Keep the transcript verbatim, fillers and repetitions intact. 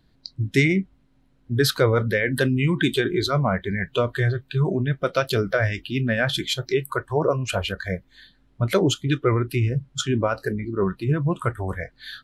they discover that the new teacher is a martinet. तो आप कह सकते हो उन्हें पता चलता है कि नया शिक्षक एक कठोर अनुशासक है, मतलब उसकी जो प्रवृत्ति है, उसकी जो बात करने की प्रवृत्ति है बहुत कठोर है.